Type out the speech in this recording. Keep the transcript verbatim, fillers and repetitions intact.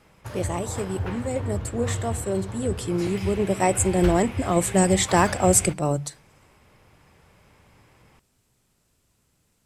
Bereiche wie Umwelt, Naturstoffe und Biochemie wurden bereits in der neunten Auflage stark ausgebaut.